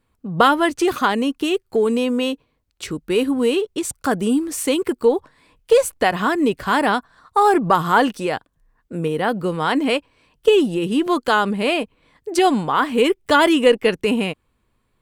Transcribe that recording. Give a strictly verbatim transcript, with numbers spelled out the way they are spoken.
باورچی خانے کے کونے میں چھپے ہوئے اس قدیم سنک کو کس طرح نکھارا اور بحال کیا! میرا گمان ہے کہ یہی وہ کام ہے جو ماہر کاریگر کرتے ہیں۔